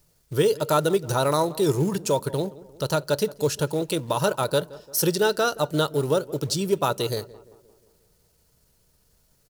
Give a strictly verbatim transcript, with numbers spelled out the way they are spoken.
वे अकादमिक धारणाओं के रूढ़ चौखटों तथा कथित कोष्ठकों के बाहर आकर सृजना का अपना उर्वर उपजीव्य पाते हैं।